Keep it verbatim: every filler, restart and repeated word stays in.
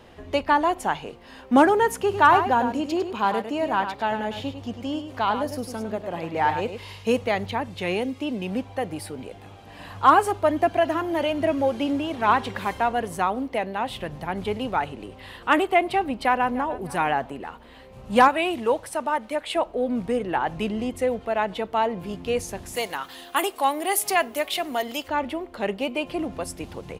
ते कालाच आहे। म्हणूनच की काय गांधीजी भारतीय राजकारणाशी किती काल सुसंगत राहिले आहेत हे त्यांच्या जयंती निमित्त दिसून येतं। आज पंतप्रधान नरेंद्र मोदींनी राजघाटावर जाऊन त्यांना श्रद्धांजली वाहिली आणि त्यांच्या विचारांना उजाळा दिला। यावेळी लोकसभा अध्यक्ष ओम बिर्ला, दिल्लीचे उपराज्यपाल व्ही के सक्सेना आणि काँग्रेसचे अध्यक्ष मल्लिकार्जुन खरगे देखील उपस्थित होते।